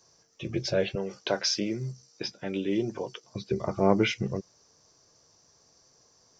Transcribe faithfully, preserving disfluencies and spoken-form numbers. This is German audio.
Die Bezeichnung Taksim ist ein Lehnwort aus dem Arabischen und